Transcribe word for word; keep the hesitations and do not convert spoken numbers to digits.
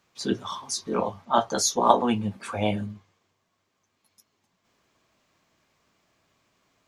to the hospital after swallowing a crayon.